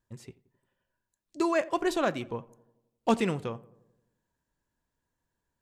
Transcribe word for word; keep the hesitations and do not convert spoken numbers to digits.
Sì. Due, ho preso la tipo. Ho tenuto.